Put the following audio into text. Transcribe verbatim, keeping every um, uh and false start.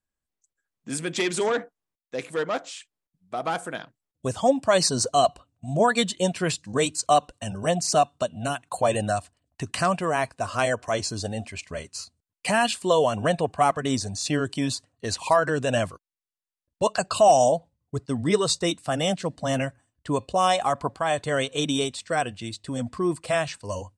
This has been James Orr. Thank you very much. Bye-bye for now. With home prices up, mortgage interest rates up, and rents up, but not quite enough to counteract the higher prices and interest rates, cash flow on rental properties in Syracuse is harder than ever. Book a call with the Real Estate Financial Planner to apply our proprietary eighty-eight strategies to improve cash flow